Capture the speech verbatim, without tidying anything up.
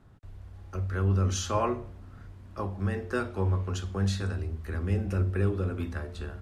El preu del sòl augmenta com a conseqüència de l'increment del preu de l'habitatge.